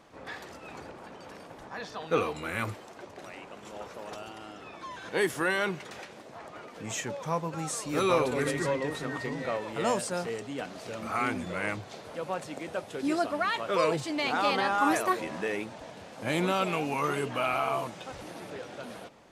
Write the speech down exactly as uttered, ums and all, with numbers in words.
I just don't know. Hello, ma'am. Hey, friend. You should probably see Hello, mister. Hello, sir. Behind you, ma'am. You look right foolish in that getup. ¿Cómo está? Ain't nothing to worry about.